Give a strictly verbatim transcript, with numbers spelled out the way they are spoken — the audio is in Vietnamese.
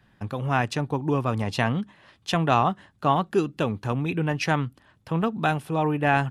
Đảng Cộng hòa trong cuộc đua vào Nhà Trắng, trong đó có cựu Tổng thống Mỹ Donald Trump, Thống đốc bang Florida